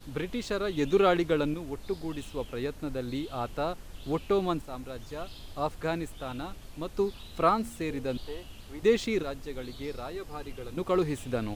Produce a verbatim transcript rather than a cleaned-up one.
ಬ್ರಿಟಿಷರ ಎದುರಾಳಿಗಳನ್ನು ಒಟ್ಟುಗೂಡಿಸುವ ಪ್ರಯತ್ನದಲ್ಲಿ ಆತ ಒಟ್ಟೋಮನ್ ಸಾಮ್ರಾಜ್ಯ, ಅಫ್ಘಾನಿಸ್ತಾನ ಮತ್ತು ಫ್ರಾನ್ಸ್ ಸೇರಿದಂತೆ ವಿದೇಶಿ ರಾಜ್ಯಗಳಿಗೆ ರಾಯಭಾರಿಗಳನ್ನು ಕಳುಹಿಸಿದನು.